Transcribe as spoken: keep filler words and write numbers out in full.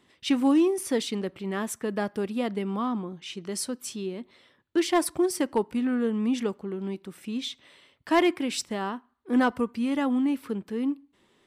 și, voind să-și îndeplinească datoria de mamă și de soție, își ascunse copilul în mijlocul unui tufiș care creștea în apropierea unei fântâni